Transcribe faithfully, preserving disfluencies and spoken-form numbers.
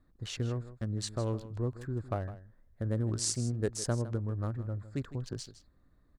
The sheriff and his fellows broke through the fire, and then it was seen that some of them were mounted on fleet horses.